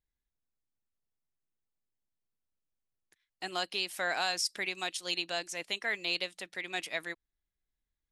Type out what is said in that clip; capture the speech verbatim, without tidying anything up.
And lucky for us, pretty much ladybugs, I think, are native to pretty much every